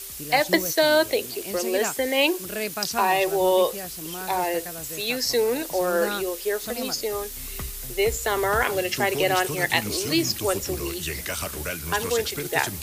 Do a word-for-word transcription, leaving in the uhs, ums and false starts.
episode. Thank you for listening. I will uh, see you soon, or you'll hear from me soon. This summer, I'm going to try to get on here at least once a week. I'm going to do that.